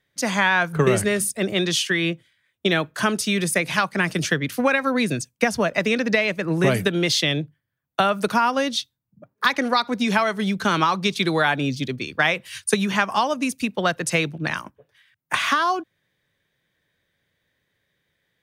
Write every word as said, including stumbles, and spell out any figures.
to have Correct. business and industry, you know, come to you to say, how can I contribute? For whatever reasons. Guess what? At the end of the day, if it lives right. the mission of the college, I can rock with you however you come. I'll get you to where I need you to be, right? So you have all of these people at the table now. How